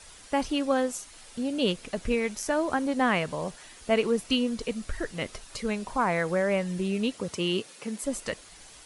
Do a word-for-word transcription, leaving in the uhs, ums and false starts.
That he was unique appeared so undeniable that it was deemed impertinent to inquire wherein the uniquity consisted.